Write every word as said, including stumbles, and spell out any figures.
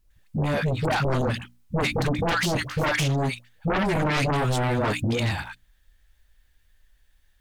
Yeah, you've got a little bit of big to be working professionally. Everything right now is really like, yeah.